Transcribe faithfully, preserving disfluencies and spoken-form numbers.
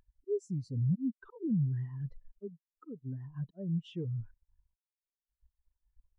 This is an uncommon lad, a good lad, I'm sure.